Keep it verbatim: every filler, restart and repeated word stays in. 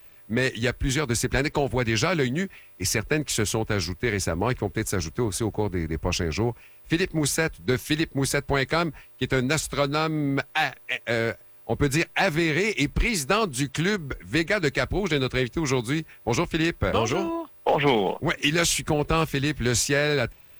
Mais il y a plusieurs de ces planètes qu'on voit déjà à l'œil nu et certaines qui se sont ajoutées récemment et qui vont peut-être s'ajouter aussi au cours des, des prochains jours. Philippe Moussette de philippe moussette point com, qui est un astronome, à, euh, on peut dire avéré, et président du club Vega de Cap-Rouge, est notre invité aujourd'hui. Bonjour Philippe. Bonjour. Bonjour. Oui, et là, je suis content, Philippe, le ciel...